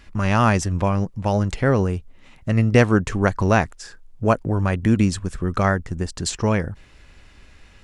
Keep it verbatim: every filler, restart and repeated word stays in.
my eyes involuntarily and endeavored to recollect what were my duties with regard to this destroyer.